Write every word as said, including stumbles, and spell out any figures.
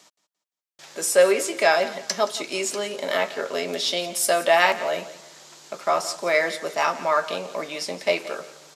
The Sew Easy Guide helps you easily and accurately machine sew diagonally across squares without marking or using paper.